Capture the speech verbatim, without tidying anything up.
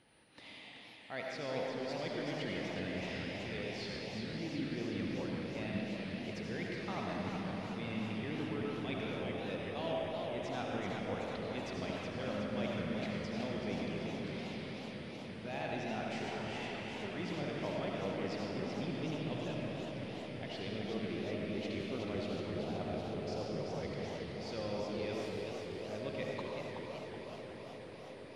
All right, so, so micronutrients is really, really important, and it's very common when you hear the word micro, that, oh, it's not very important, it's micro, well, micronutrients, no big deal. That is not true. The reason why they're called micro is because many of them, actually, I'm going to go to the Ag PhD fertilizer lab, that's what itself looks like. So if I look at